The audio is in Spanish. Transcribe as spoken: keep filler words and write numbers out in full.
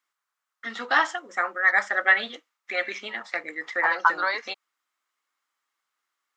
en su casa, porque se ha comprado una casa en La Planilla, tiene piscina, o sea que yo estoy verano tengo piscina.